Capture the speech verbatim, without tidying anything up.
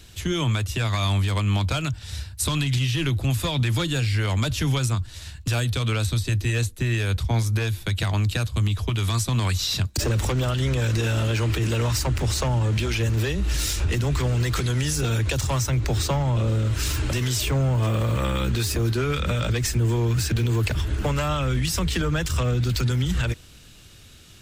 en matière environnementale, sans négliger le confort des voyageurs. Mathieu Voisin, directeur de la société S T Transdev quarante-quatre, au micro de Vincent Nory. C'est la première ligne de la région Pays de la Loire cent pour cent bio G N V, et donc on économise quatre-vingt-cinq pour cent d'émissions de C O deux avec ces nouveaux, ces deux nouveaux cars. On a huit cents kilomètres d'autonomie avec